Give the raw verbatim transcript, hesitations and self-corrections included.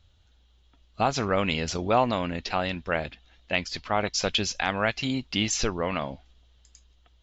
Lazzaroni is a well-known Italian bread, thanks to products such as Amaretti di Saronno.